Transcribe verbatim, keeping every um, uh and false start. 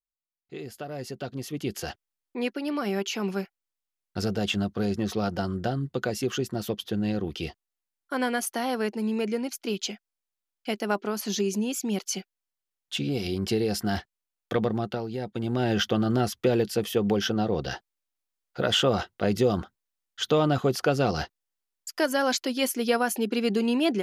И старайся так не светиться. Не понимаю, о чем вы. Озадаченно произнесла Дан-Дан, покосившись на собственные руки. Она настаивает на немедленной встрече. Это вопрос жизни и смерти. Чьей, интересно? Пробормотал я, понимая, что на нас пялится все больше народа. Хорошо, пойдем. Что она хоть сказала? Сказала, что если я вас не приведу немедля,